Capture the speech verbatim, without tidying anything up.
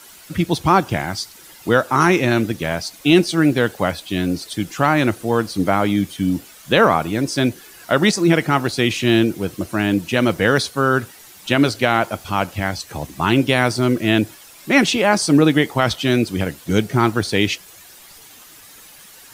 People's Podcast, where I am the guest answering their questions to try and afford some value to their audience. And I recently had a conversation with my friend Gemma Beresford. Gemma's got a podcast called Mindgasm, and man, she asked some really great questions. We had a good conversation.